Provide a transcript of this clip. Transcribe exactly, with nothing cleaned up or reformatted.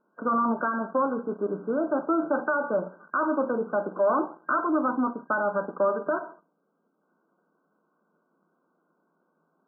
χρονών κάνει όλες τις υπηρεσίες. Αυτό εξαρτάται από το περιστατικό, από το βαθμό της παραβατικότητας